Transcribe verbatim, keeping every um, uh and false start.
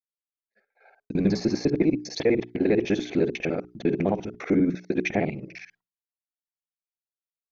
The Mississippi State Legislature did not approve the change.